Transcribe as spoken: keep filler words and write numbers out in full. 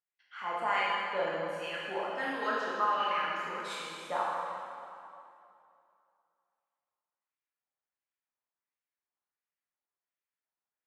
还在等结果，但是我只报了两所学校。